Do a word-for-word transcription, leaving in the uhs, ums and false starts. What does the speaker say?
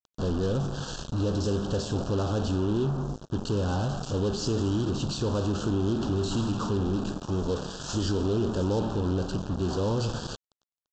D'ailleurs, il y a des adaptations pour la radio, le théâtre, la web-série, les fictions radiophoniques, mais aussi des chroniques pour des journaux, notamment pour le Matricule des Anges.